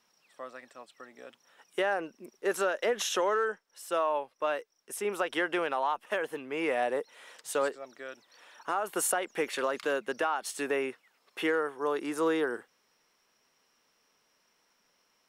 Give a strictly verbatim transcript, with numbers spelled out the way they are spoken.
As far as I can tell, it's pretty good. Yeah, and it's an inch shorter, so, but it seems like you're doing a lot better than me at it. So it, I'm good. How's the sight picture? Like the, the dots, do they appear really easily, or?